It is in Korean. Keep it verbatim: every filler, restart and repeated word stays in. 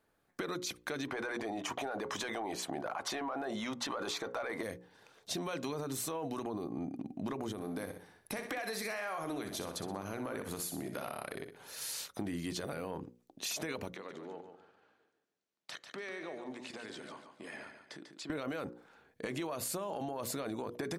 빼로 집까지 배달이 되니 좋긴 한데 부작용이 있습니다. 아침에 만난 이웃집 아저씨가 딸에게 신발 누가 사줬어? 물어보는, 물어보셨는데 택배 아저씨가요! 하는 거 있죠. 정말 할 말이 없었습니다. 예. 근데 이게 있잖아요. 시대가 바뀌어가지고 택배가 오는 게 기다려져요. 예. 집에 가면 애기 왔어? 엄마 왔어가 아니고 내 택배